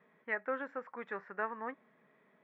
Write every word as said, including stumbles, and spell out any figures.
Я тоже соскучился, давно